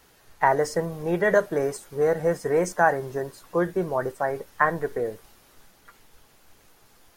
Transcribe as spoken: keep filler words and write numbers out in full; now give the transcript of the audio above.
Allison needed a place where his race car engines could be modified and repaired.